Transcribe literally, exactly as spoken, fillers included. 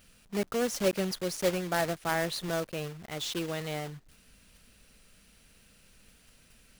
Nicholas Higgins was sitting by the fire smoking as she went in.